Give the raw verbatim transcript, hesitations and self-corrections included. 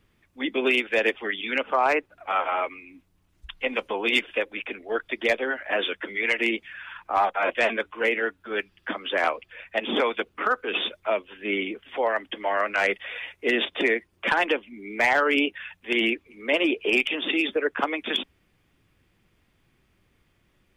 We believe that if we're unified um, in the belief that we can work together as a community, uh, then the greater good comes out. And so the purpose of the forum tomorrow night is to kind of marry the many agencies that are coming to